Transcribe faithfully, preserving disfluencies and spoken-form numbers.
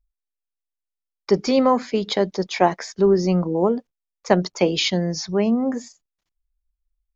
The demo featured the tracks "Losing All", "Temptations", "Wings?